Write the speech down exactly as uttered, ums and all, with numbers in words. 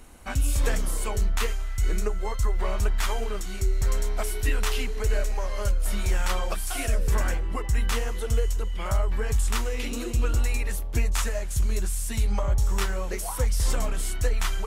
I stacks on deck and the work around the corner. I still keep it at my auntie house. I get it right, whip the yams and let the Pyrex lean. Can you believe this bitch asked me to see my grill? They say shawty stay